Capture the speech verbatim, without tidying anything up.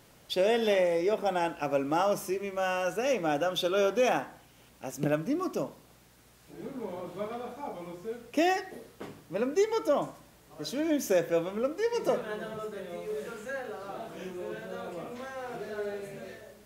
שואל יוחנן, אבל מה עושים עם הזה, עם האדם שלא יודע? אז מלמדים אותו. דבר הלכה, אבל עושה? כן, מלמדים אותו. יושבים עם ספר ומלמדים אותו.